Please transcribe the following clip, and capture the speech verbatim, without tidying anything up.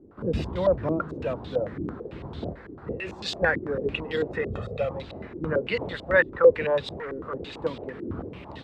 the store-bought stuff, though, it's just not good. It can irritate your stomach. You know, get your fresh coconuts or, or just don't get them.